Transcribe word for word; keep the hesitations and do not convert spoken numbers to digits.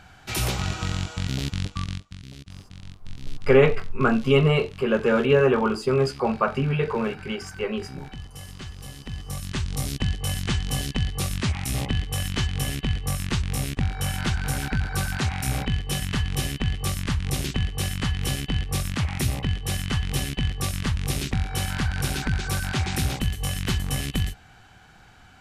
Craig mantiene que la teoría de la evolución es compatible con el cristianismo.